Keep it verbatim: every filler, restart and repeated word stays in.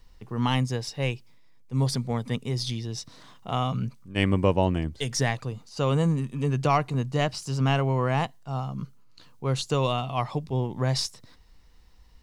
It reminds us, hey, the most important thing is Jesus. Um, Name above all names. Exactly. So, and then in the dark and the depths, doesn't matter where we're at. Um, we're still, uh, our hope will rest